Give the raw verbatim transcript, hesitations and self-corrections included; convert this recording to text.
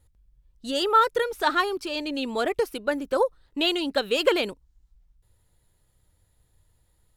ఏ మాత్రం సహాయం చేయని నీ మొరటు సిబ్బందితో నేను ఇంక వేగలేను.